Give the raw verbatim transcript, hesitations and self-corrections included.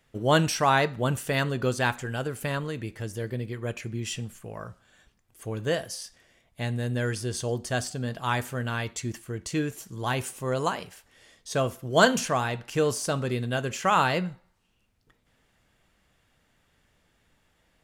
one tribe, one family goes after another family because they're going to get retribution for, for this. And then there's this Old Testament eye for an eye, tooth for a tooth, life for a life. So if one tribe kills somebody in another tribe,